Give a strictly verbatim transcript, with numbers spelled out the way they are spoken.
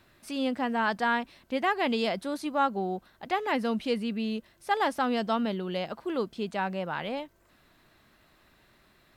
စီရင်ခံစာအတိုင်းဒေသခံတွေရဲ့အကျိုးစီးပွားကိုအတတ်နိုင်ဆုံးဖြည့်ဆည်းပြီးဆက်လက်ဆောင်ရွက်သွားမယ်လို့လည်းအခုလိုဖြေကြားခဲ့ပါတယ်။